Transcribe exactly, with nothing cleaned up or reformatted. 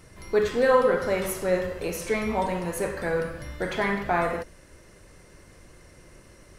which we'll replace with a string holding the zip code returned by the